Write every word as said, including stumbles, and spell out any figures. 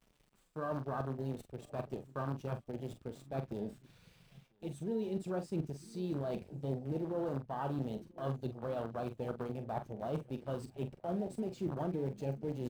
from Robert Williams' perspective, from Jeff Bridges' perspective, it's really interesting to see, like, the literal embodiment of the Grail right there, bring him back to life, because it almost makes you wonder if Jeff Bridges